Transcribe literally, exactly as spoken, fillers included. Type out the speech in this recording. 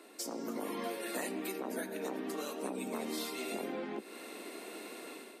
Back and get it crackin' in the club when we hit shit.